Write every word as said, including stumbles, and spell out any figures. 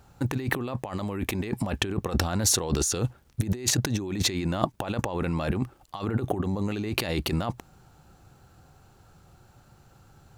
ത്തിലേക്കുള്ള പണമൊഴുക്കിൻ്റെ മറ്റൊരു പ്രധാന സ്രോതസ്സ് വിദേശത്ത് ജോലി ചെയ്യുന്ന പല പൗരന്മാരും അവരുടെ കുടുംബങ്ങളിലേക്ക് അയക്കുന്ന